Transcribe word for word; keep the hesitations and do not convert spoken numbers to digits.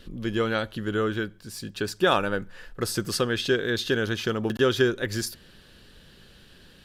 viděl nějaký video, že ty jsi český, já nevím, prostě to jsem ještě, ještě neřešil, nebo viděl, že existuje